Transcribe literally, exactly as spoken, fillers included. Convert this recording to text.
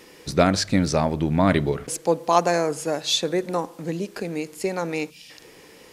v Gozdarskem zavodu Maribor. Spopadajo z še vedno velikimi cenami